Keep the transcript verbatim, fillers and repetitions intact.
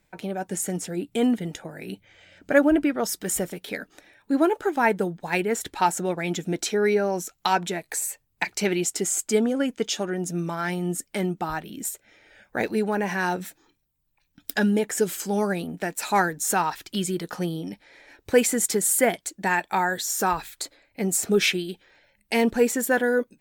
talking about the sensory inventory, but I want to be real specific here. We want to provide the widest possible range of materials, objects, activities to stimulate the children's minds and bodies, right? We want to have a mix of flooring that's hard, soft, easy to clean, places to sit that are soft and smushy, and places that are